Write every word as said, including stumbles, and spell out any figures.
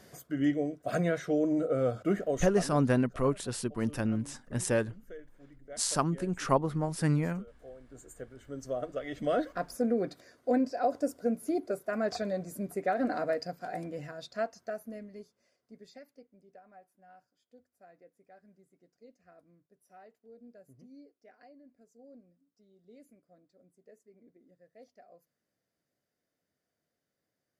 Pelisson then approached the superintendent and said, "Something troubles Monseigneur?" Absolut. Und auch das Prinzip, das damals schon in diesem Zigarrenarbeiterverein geherrscht hat, dass nämlich die Beschäftigten, die damals nach Stückzahl der Zigarren, die sie gedreht haben, bezahlt wurden, dass die der einen Person, die lesen konnte und sie deswegen über ihre Rechte auf